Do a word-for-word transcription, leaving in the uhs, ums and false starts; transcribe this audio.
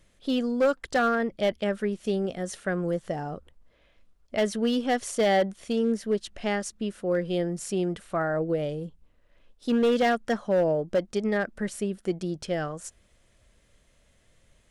He looked on at everything as from without. As we have said, things which passed before him seemed far away. He made out the whole, but did not perceive the details.